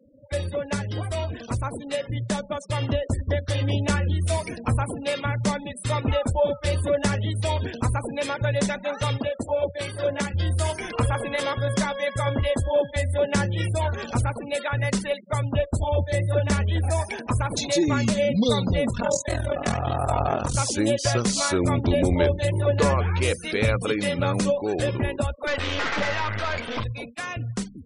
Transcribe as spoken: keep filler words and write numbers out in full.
Personnalisons, assassiner Peter Tosh comme des, des criminalisons, assassiner Malcolm X comme des professionnalisons, assassiner Martin Luther King comme des professionnalisons, assassiner Marcus Garvey comme des professionnalisons, assassiner Garnet Hill comme des professionnalisons, assassiner Van Gogh comme des professionnalisons, assassiner sensação do momento, toque é pedra e não couro.